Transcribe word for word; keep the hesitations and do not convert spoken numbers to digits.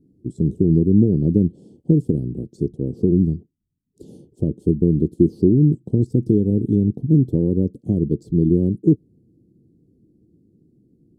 tusen kronor i månaden har förändrat situationen. Fackförbundet Vision konstaterar i en kommentar att arbetsmiljön upp